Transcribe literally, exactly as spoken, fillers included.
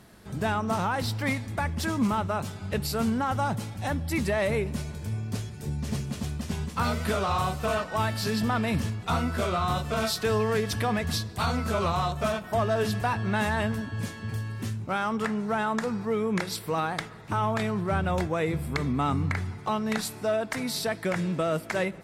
Down the high street, back to mother, it's another empty day. Uncle Arthur likes his mummy, Uncle Arthur still reads comics, Uncle Arthur follows Batman. Round and round the rumours fly, how he ran away from mum on his thirty-second birthday.